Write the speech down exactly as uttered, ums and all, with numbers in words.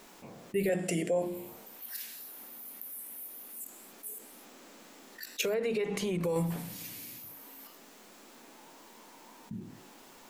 di che tipo? Cioè di che tipo?